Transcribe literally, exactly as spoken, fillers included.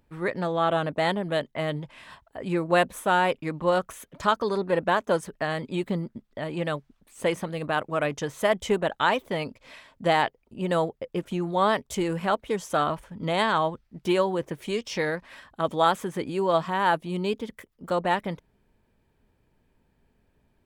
written a lot on abandonment, and your website, your books. Talk a little bit about those, and you can, uh, you know, say something about what I just said too. But I think that, you know, if you want to help yourself now deal with the future of losses that you will have, you need to go back and